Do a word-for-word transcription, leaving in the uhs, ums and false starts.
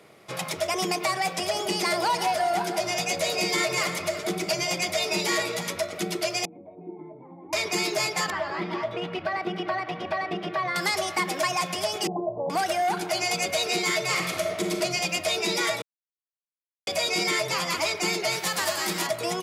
Que han inventado el tilinguilán, óyelo. Tiene que tilinguilán, tiene que tilinguilán, tiene que inventa para bailar. Piqui para, piqui para, piqui para, piqui para, mamita, ven baila el tilinguilán como yo. Tiene que tilinguilán, tiene que tilinguilán, tilinguilán, la gente inventa para bailar.